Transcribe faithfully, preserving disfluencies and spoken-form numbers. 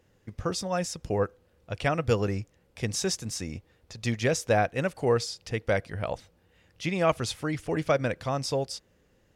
Personalized support, accountability, consistency to do just that, and of course, take back your health. Genie offers free forty-five minute consults